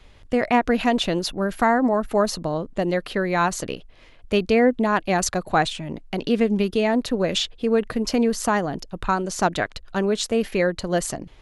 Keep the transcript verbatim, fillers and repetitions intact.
Their apprehensions were far more forcible than their curiosity. They dared not ask a question, and even began to wish he would continue silent upon the subject on which they feared to listen.